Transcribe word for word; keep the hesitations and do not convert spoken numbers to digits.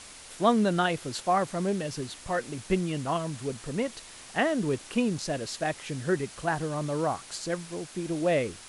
flung the knife as far from him as his partly pinioned arms would permit, and with keen satisfaction heard it clatter on the rocks several feet away.